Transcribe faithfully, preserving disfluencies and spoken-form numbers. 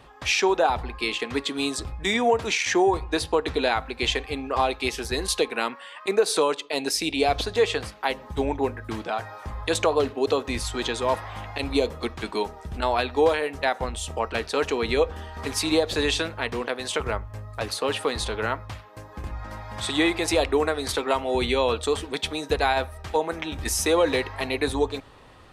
show the application, which means do you want to show this particular application, in our cases Instagram, in the search and the Siri app suggestions. I don't want to do that. Just toggle both of these switches off and we are good to go. Now I'll go ahead and tap on Spotlight search over here. In Siri app suggestion, I don't have Instagram. I'll search for Instagram. So here you can see I don't have Instagram over here also, which means that I have permanently disabled it and it is working